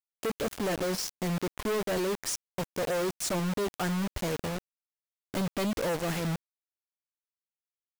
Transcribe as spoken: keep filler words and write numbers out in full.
foot of lettuce and the poor relics of the old songbook on the table, and bent over him.